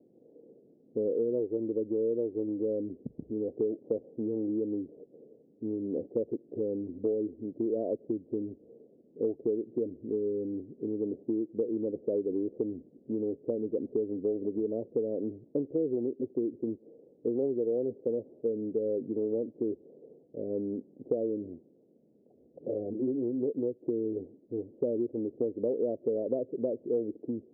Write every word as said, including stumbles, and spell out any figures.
So Eilers individual and um, you know, felt for young Liam, he's you know, a terrific um, boy, great attitude and all credit to him. Um, he made a mistake, but he never shied away from, you know, trying to get himself involved in the game after that. And, and players will make mistakes, and as long as they're honest enough and uh, you know, want to um, try and um, not, not to you know, shy away from responsibility after that, that's that's always key.